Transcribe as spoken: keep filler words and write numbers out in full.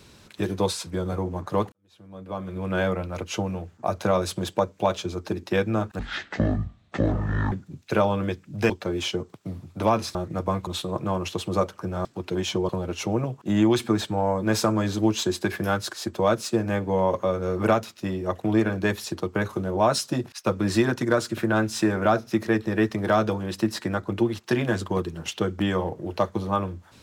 jer je dosta bio na rubu bankrota. Mi smo imali dva milijuna eura na računu, a trebali smo isplatiti plaće za tri tjedna. Trebalo nam je deset puta više, dvadeset na, na banku, na ono što smo zatekli na puta više u na računu. I uspjeli smo ne samo izvući se iz te financijske situacije, nego uh, vratiti akumulirani deficit od prethodne vlasti, stabilizirati gradske financije, vratiti kreditni rating grada u investicijski nakon dugih trinaest godina, što je bio u takozvanom